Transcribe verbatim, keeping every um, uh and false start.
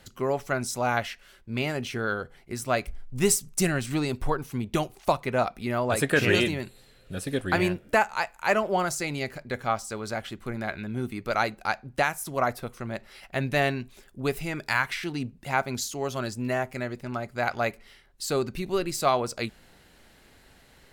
girlfriend slash manager is like, this dinner is really important for me. Don't fuck it up. You know, like That's a good read. Even, That's a good read. I mean, that I, I don't want to say Nia DaCosta was actually putting that in the movie, but I, I that's what I took from it. And then with him actually having sores on his neck and everything like that, like, so the people that he saw was a